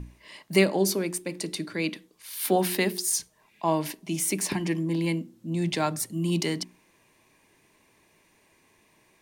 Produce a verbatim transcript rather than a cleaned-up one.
They're also expected to create four-fifths of the six hundred million new jobs needed.